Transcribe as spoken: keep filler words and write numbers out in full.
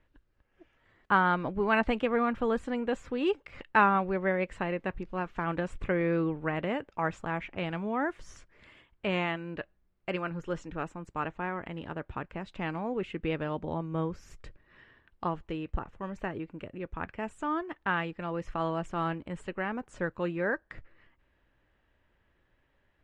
Um, we want to thank everyone for listening this week. Uh, we're very excited that people have found us through Reddit, r slash Animorphs. And anyone who's listened to us on Spotify or any other podcast channel, we should be available on most of the platforms that you can get your podcasts on. Uh, you can always follow us on Instagram at Circle Yerk.